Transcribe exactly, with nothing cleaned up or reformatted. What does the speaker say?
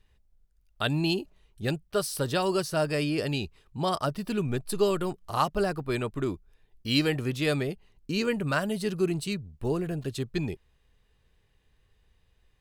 అన్నీ ఎంత సజావుగా సాగాయి అని మా అతిథులు మెచ్చుకోవడం ఆపలేకపోయినప్పుడు ఈవెంట్ విజయమే ఈవెంట్ మేనేజర్ గురించి బోలెడంత చెప్పింది.